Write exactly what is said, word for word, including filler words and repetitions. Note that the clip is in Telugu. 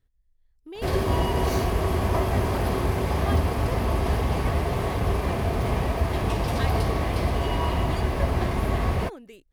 ఉంది.